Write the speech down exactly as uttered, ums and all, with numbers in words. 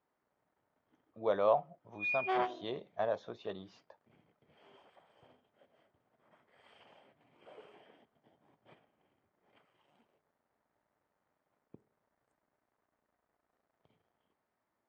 Ou alors, vous simplifiez à la socialiste.